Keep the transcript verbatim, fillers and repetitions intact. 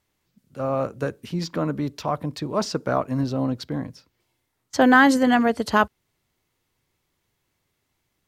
uh, that he's going to be talking to us about in his own experience. So Naj, the number at the top.